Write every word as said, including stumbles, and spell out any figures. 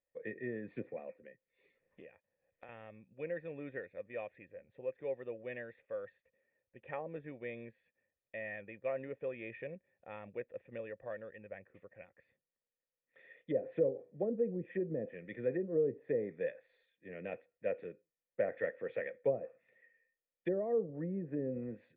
it, it's just wild to me. Yeah. Um, winners and losers of the offseason. So let's go over the winners first. The Kalamazoo Wings, and they've got a new affiliation um, with a familiar partner in the Vancouver Canucks. Yeah, so one thing we should mention, because I didn't really say this, you know, not, not to backtrack for a second, but there are reasons